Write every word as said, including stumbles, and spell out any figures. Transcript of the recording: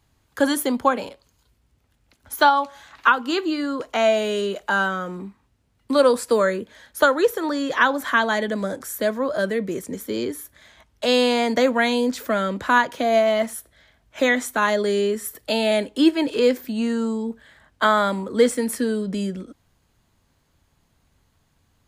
because it's important. So I'll give you a um, little story. So recently I was highlighted amongst several other businesses, and they range from podcasts, hairstylists, and even if you um, listen to the